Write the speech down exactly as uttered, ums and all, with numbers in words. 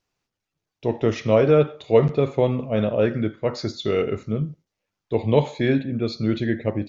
Doktor Schneider träumt davon, eine eigene Praxis zu eröffnen, doch noch fehlt ihm das nötige Kapital.